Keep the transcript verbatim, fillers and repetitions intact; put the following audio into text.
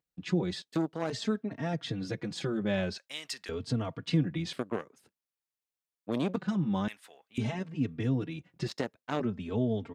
choice to apply certain actions that can serve as antidotes and opportunities for growth. When you become mindful, you have the ability to step out of the old